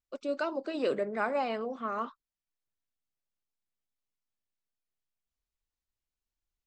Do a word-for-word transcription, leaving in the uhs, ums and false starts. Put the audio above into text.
Chưa có một cái dự định rõ ràng luôn hả?